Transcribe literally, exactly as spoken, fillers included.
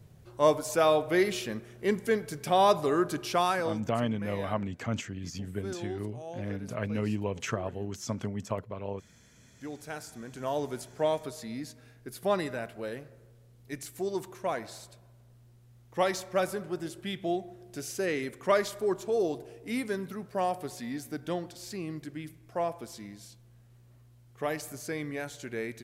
of salvation, infant to toddler to child. I'm dying to, to know how many countries you've been to, and I know you love travel, which is something we talk about all the time. The Old Testament and all of its prophecies, it's funny that way. It's full of Christ. Christ present with his people to save. Christ foretold even through prophecies that don't seem to be prophecies. Christ the same yesterday.